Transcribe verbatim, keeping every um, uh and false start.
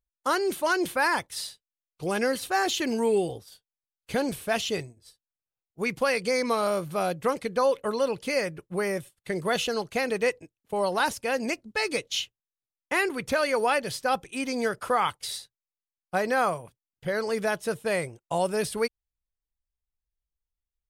Unfun facts. Glenner's fashion rules. Confessions. We play a game of uh, drunk adult or little kid with congressional candidate for Alaska, Nick Begich. And we tell you why to stop eating your Crocs. I know. Apparently that's a thing. All this week.